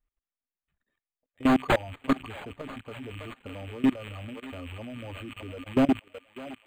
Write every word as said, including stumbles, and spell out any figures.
Et encore un truc, je sais pas si tu as vu la vidéo que tu avais envoyée, là, il y a un mec qui a vraiment mangé de la viande, de la viande.